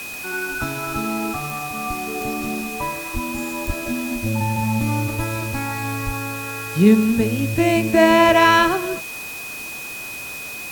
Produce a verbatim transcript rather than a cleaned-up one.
You may think that I'm